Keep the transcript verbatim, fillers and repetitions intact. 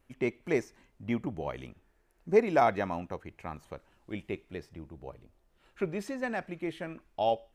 take place due to boiling. Very large amount of heat transfer will take place due to boiling. So, this is an application of